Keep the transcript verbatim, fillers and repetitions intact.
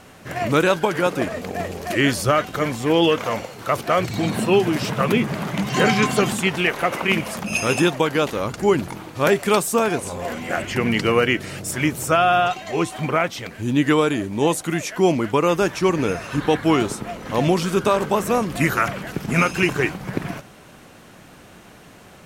Наряд богатый. Весь заткан золотом, кафтан пунцовый, штаны. Держится в седле, как принц. Одет богато, а конь? Ай, красавец! О, о чем не говори. С лица гость мрачен. И не говори, нос крючком, и борода черная, и по пояс. А может, это Арбазан? Тихо, не накликай.